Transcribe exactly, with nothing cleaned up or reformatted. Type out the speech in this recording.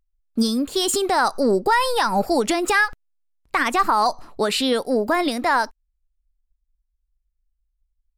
您贴心的五官养护专家。大家好，我是五官灵的